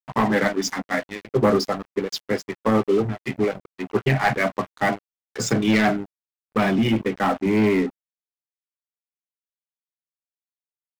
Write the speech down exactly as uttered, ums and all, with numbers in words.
pameran wisatanya itu barusan Village Festival dulu, nanti bulan berikutnya ada pekan kesenian Bali P K B.